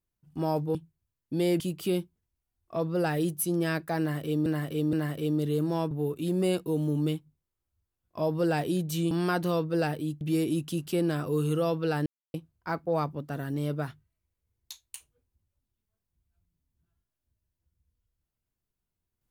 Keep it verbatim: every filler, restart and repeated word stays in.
maọbụ mee ikike ọbụla itinye aka na emereme maọbụ ime omume ọbụla iji mmadụ ọbụla bie ikike na ohere ọbụla ndị akọwapụtara n'ebe a.